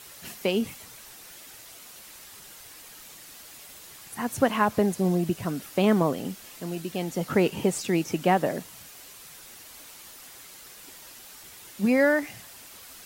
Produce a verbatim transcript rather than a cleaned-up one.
faith. That's what happens when we become family and we begin to create history together. We're